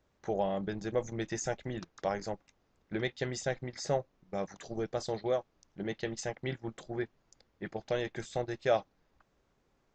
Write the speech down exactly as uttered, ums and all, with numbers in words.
Pour un Benzema, vous mettez cinq mille, par exemple. Le mec qui a mis cinq mille cent, bah, vous ne trouverez pas son joueur. Le mec qui a mis cinq mille, vous le trouvez. Et pourtant, il n'y a que cent d'écart.